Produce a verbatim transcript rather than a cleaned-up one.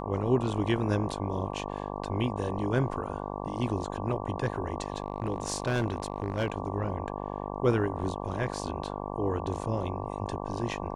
When orders were given them to march to meet their new emperor, the eagles could not be decorated, nor the standards pulled out of the ground, whether it was by accident or a divine interposition.